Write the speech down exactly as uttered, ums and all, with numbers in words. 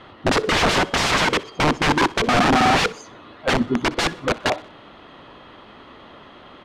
I visited Mecca.